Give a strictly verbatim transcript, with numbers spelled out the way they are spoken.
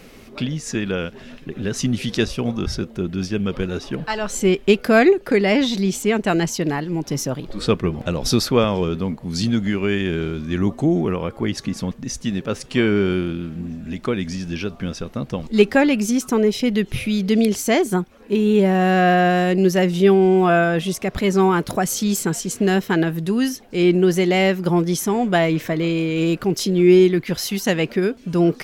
Cli, c'est la, la signification de cette deuxième appellation. Alors c'est École, Collège, Lycée International Montessori. Tout simplement. Alors ce soir, euh, donc, vous inaugurez euh, des locaux. Alors à quoi est-ce qu'ils sont destinés ? Parce que euh, l'école existe déjà depuis un certain temps. L'école existe en effet depuis deux mille seize. Et euh, nous avions euh, jusqu'à présent un trois six, un six neuf, un neuf douze. Et nos élèves grandissant, bah, il fallait continuer le cursus avec eux. Donc